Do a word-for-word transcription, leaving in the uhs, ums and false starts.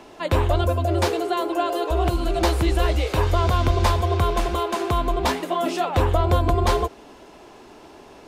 Bana bir bakınız bakınız underground'ı kafanızı tıkınız siz haydi. Mama mama mama mama mama mama mama mama mama mama mama mama mama mama mama